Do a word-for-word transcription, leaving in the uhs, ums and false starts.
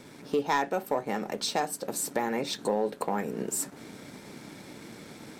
He had before him a chest of Spanish gold coins.